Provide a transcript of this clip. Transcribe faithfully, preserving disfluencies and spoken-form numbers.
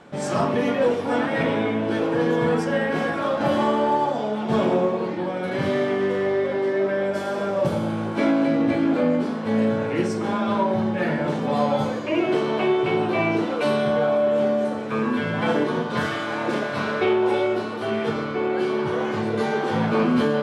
Some people claim that there's a long, long way, and I know it's my own damn fault.